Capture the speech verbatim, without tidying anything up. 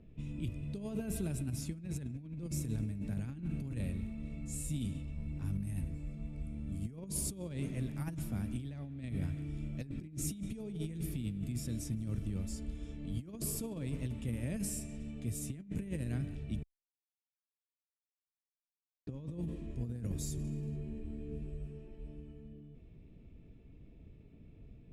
y todas las naciones del mundo se lamentarán por él. Sí, amén. Yo soy el Alfa y la Omega, el principio y el fin, dice el Señor Dios. Yo soy el que es, que siempre era y todopoderoso.